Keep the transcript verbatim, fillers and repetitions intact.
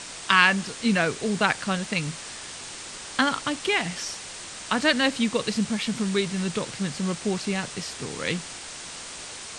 and, you know, all that kind of thing. And I guess, I don't know if you got this impression from reading the documents and reporting out this story,